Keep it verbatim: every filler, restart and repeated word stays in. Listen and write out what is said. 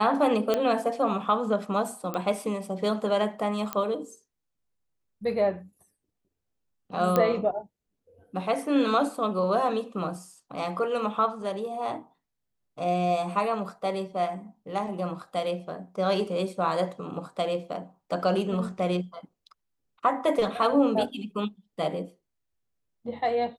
عارفة ان كل ما اسافر محافظة في مصر بحس اني سافرت بلد تانية خالص. بجد؟ ازاي اه. بقى؟ بحس ان مصر جواها ميت مصر، يعني كل محافظة ليها آه حاجة مختلفة، لهجة مختلفة، طريقة عيش وعادات مختلفة، تقاليد مم. مختلفة، حتى ترحابهم بيكي بيكون مختلف. دي حقيقة